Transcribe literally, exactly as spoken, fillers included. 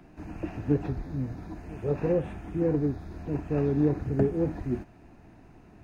Значит, вопрос первый сначала некоторые общие